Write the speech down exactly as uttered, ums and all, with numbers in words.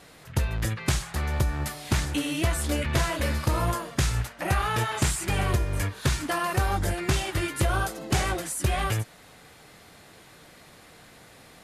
И если далеко рассвет, дорогами ведет белый свет.